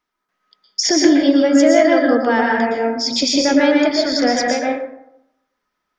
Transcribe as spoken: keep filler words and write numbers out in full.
Subì l'invasione longobarda, successivamente assunse l'aspetto